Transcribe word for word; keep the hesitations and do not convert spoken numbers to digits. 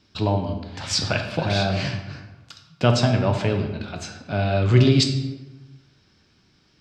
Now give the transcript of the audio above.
landen. Dat is wel echt fors. Uh, dat zijn er wel veel inderdaad. Uh, released